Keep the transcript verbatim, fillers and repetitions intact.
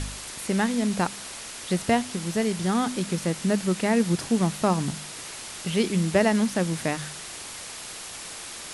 c'est Mariamta. J'espère que vous allez bien et que cette note vocale vous trouve en forme. J'ai une belle annonce à vous faire.